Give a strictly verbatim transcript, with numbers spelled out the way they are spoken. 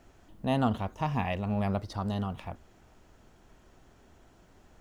แน่นอนครับถ้าหายโรงแรมรับผิดชอบแน่นอนครับ